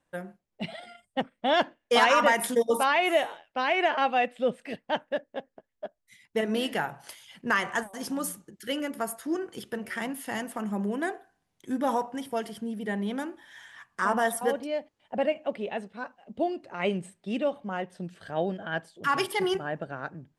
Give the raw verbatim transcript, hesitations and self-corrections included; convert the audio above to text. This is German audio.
Er beide, arbeitslos. Beide, beide arbeitslos gerade. Wäre mega. Nein, also ich muss dringend was tun. Ich bin kein Fan von Hormonen. Überhaupt nicht, wollte ich nie wieder nehmen. Aber es wird. Dir, aber denk, okay, also Punkt eins, geh doch mal zum Frauenarzt und lass dich mal beraten.